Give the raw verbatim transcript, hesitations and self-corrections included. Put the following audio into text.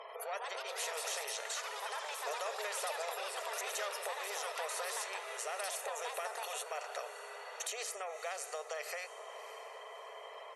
Władnie mi się przyjrzeć. Podobny samochód widział w pobliżu posesji zaraz po wypadku z Martą. Wcisnął gaz do dechy